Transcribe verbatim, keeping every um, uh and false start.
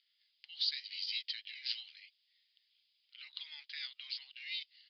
pour cette visite d'une journée. Le commentaire d'aujourd'hui